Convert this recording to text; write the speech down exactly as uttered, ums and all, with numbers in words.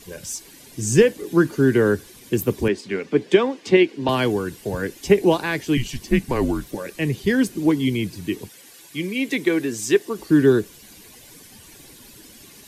this. ZipRecruiter is the place to do it. But don't take my word for it. Ta- well, actually, you should take my word for it. And here's what you need to do. You need to go to ZipRecruiter